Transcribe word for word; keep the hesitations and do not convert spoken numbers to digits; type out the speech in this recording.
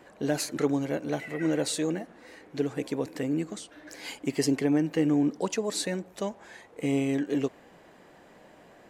las, remunera- las remuneraciones de los equipos técnicos y que se incremente en un ocho por ciento eh, lo